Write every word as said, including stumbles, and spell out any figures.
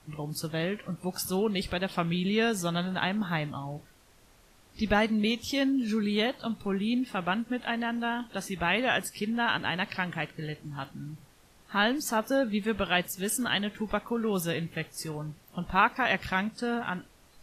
Rom zur Welt und wuchs so nicht bei der Familie, sondern in einem Heim auf. Die beiden Mädchen, Juliette und Pauline, verband miteinander, dass sie beide als Kinder an einer Krankheit gelitten hatten. Holmes hatte, wie wir bereits wissen, eine Tuberkulose-Infektion und Parker erkrankte an